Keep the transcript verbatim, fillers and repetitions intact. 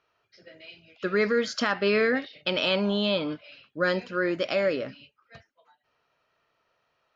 The rivers Tiber and Aniene run through the area.